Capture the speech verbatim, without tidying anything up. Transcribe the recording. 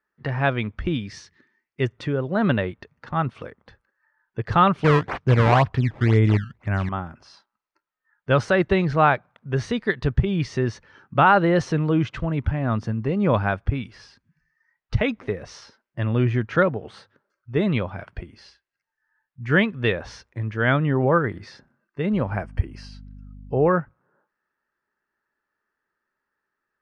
to having peace is to eliminate conflict, the conflicts that are often created in our minds. They'll say things like, the secret to peace is buy this and lose twenty pounds, and then you'll have peace. Take this and lose your troubles, then you'll have peace. Drink this and drown your worries, then you'll have peace. Or